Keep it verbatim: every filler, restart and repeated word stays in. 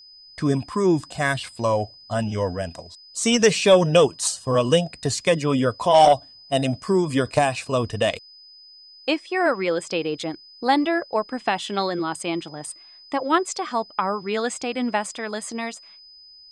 to improve cash flow on your rentals. See the show notes for a link to schedule your call and improve your cash flow today. If you're a real estate agent, lender, or professional in Los Angeles that wants to help our real estate investor listeners